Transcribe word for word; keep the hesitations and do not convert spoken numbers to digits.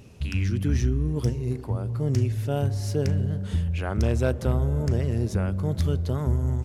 Qui joue toujours et quoi qu'on y fasse, jamais à temps mais à contre-temps.